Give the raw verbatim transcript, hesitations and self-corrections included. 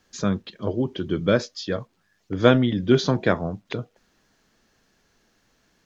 cinq route de Bastia, vingt mille deux cent quarante